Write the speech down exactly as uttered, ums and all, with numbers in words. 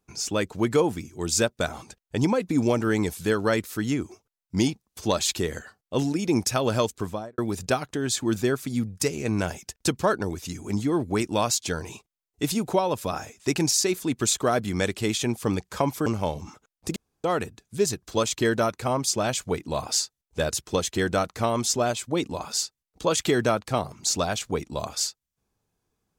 like Wegovy or Zepbound, and you might be wondering if they're right for you. Meet PlushCare, a leading telehealth provider with doctors who are there for you day and night to partner with you in your weight loss journey. If you qualify, they can safely prescribe you medication from the comfort of home. To get started, visit plushcare.com slash weight loss. That's plushcare.com slash weight loss. plushcare.com slash weight loss.